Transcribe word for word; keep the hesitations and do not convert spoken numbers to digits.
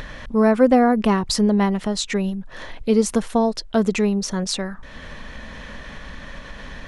Wherever there are gaps in the manifest dream, it is the fault of the dream sensor.